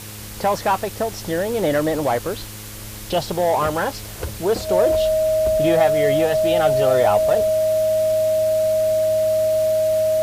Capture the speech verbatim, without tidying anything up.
telescopic tilt steering and intermittent wipers, adjustable armrest with storage. You do have your U S B and auxiliary output.